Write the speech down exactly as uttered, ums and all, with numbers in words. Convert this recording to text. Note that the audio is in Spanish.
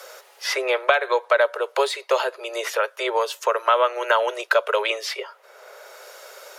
Sin embargo, para propósitos administrativos formaban una única provincia.